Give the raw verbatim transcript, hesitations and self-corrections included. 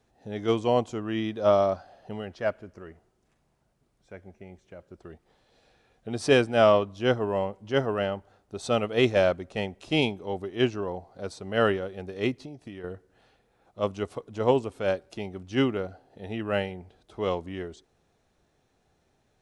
And it goes on to read, uh, and we're in chapter three, Second Kings chapter three. And it says, now Jehoram, Jehoram, the son of Ahab, became king over Israel at Samaria in the eighteenth year of Je- Jehoshaphat, king of Judah, and he reigned twelve years.